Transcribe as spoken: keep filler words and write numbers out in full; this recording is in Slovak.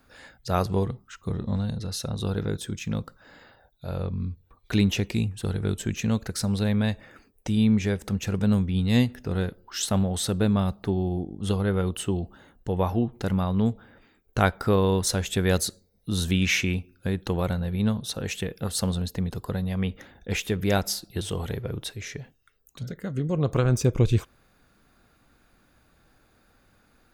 zázvor, škor, one, zasa zohrievajúci účinok, um, klinčeky, zohrievajúci účinok, tak samozrejme tým, že v tom červenom víne, ktoré už samo o sebe má tú zohrievajúcu povahu termálnu, tak uh, sa ešte viac zvýši, hej, to varené víno sa ešte, samozrejme s týmito koreniami, ešte viac je zohrievajúcejšie. To je taká výborná prevencia proti